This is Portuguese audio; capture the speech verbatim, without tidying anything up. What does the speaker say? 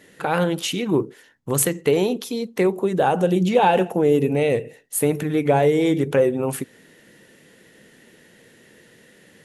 Carro antigo, você tem que ter o cuidado ali diário com ele, né? Sempre ligar ele para ele não ficar